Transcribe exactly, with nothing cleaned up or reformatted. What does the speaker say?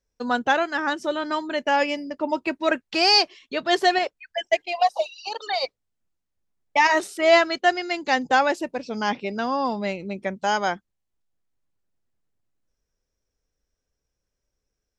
mataron a Han Solo, no, hombre, estaba viendo como que ¿por qué? Yo pensé, me- yo pensé que iba a seguirle. Ya sé, a mí también me encantaba ese personaje, no, me, me encantaba.